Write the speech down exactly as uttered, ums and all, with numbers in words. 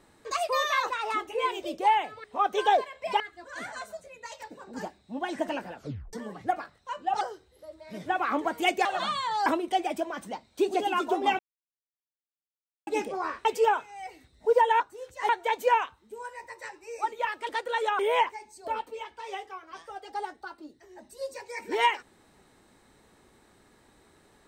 ठीक है हो ठीक है मोबाइल कतला खला मोबाइल लबा लबा लबा हम बतिया क्या हम निकल जाए माछ ले ठीक है तुम ले अजिया बुझला अब जाजिया जोने त चल दी और या कल कतला या पापी आता है कौन आ तो देख लग पापी ठीक है देख ले